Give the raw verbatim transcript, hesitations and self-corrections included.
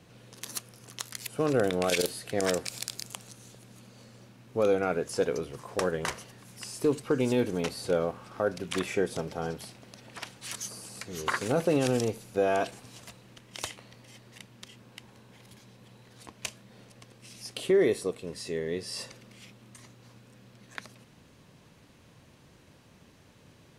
I was wondering why this camera, whether or not it said it was recording. It's still pretty new to me, so hard to be sure sometimes. Let's see, so nothing underneath that. It's a curious looking series.